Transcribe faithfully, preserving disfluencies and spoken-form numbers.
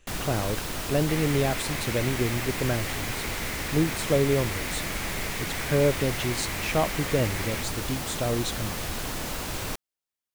Cloud, blending in the absence of any wind with the mountains, moved slowly onwards, its curved edges sharply bent against the deep starry sky.